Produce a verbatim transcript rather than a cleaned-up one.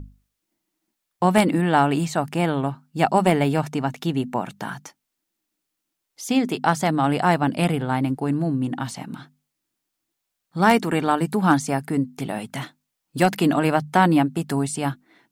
Oven yllä oli iso kello ja ovelle johtivat kiviportaat. Silti asema oli aivan erilainen kuin mummin asema. Laiturilla oli tuhansia kynttilöitä. Jotkin olivat tanjan pituisia,